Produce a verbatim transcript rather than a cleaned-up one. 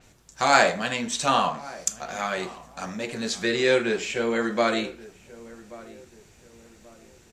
Hi, my name's Tom. I, I'm making this video to show everybody